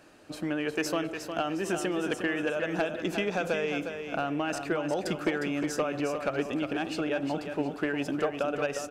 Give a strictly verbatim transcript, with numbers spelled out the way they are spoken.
Familiar with this one? Um, this is similar to the query that Adam had. If you have a uh, MySQL multi-query inside your code, then you can actually add multiple queries and drop database